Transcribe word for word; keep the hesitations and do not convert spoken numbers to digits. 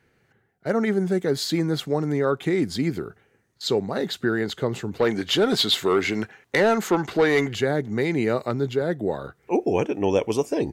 I don't even think I've seen this one in the arcades either, so my experience comes from playing the Genesis version and from playing Jagmania on the Jaguar. Oh, I didn't know that was a thing.